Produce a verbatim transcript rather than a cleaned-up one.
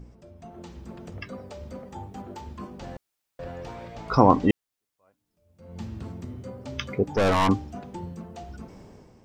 Come on. Get that on.